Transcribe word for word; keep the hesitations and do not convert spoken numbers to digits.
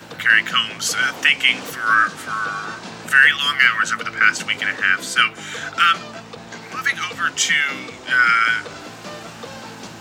Carrie Combs uh, thinking for for very long hours over the past week and a half. So, um, moving over to uh,